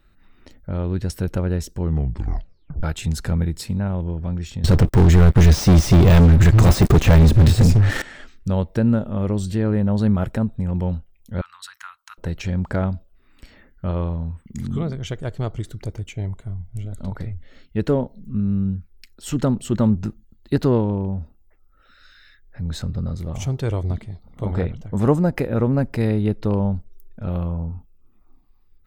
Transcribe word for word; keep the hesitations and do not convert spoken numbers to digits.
ľudia stretávať aj s pojmom čínska medicína, alebo v angličtine sa to používa akože C C M, akože Classical Chinese Medicine. No ten rozdiel je naozaj markantný, lebo naozaj tá, tá T Č M K uh, však aký má prístup tá T Č M K? Okay. Je to um, sú tam, sú tam je to jak by som to nazval? V čom to je rovnaké? Okay. V rovnaké, rovnaké je to uh,